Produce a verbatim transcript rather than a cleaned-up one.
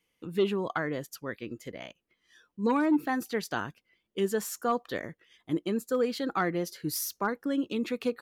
visual artists working today. Lauren Fensterstock is a sculptor, an installation artist whose sparkling, intricate